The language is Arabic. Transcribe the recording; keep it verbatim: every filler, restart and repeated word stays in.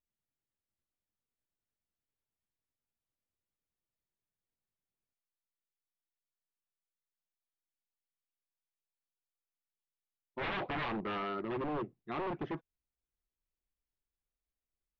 اه طبعا، ده ده مجنون يا عم. انت شفت